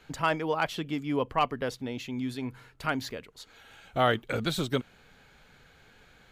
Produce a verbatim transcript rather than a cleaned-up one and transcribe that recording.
time, it will actually give you a proper destination using time schedules. All right, uh, this is going to